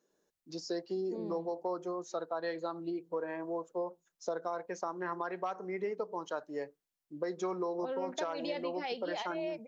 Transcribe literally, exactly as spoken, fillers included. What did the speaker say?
जिससे कि हम्म। लोगों को जो सरकारी एग्जाम लीक हो रहे हैं वो उसको सरकार के सामने, हमारी बात मीडिया ही तो पहुंचाती है भाई, जो लोगों और को उल्टा चाहिए, मीडिया लोगों की दिखाएगी, अरे परेशानियां।